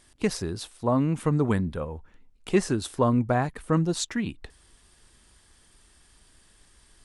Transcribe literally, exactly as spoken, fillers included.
Kisses flung from the window, kisses flung back from the street.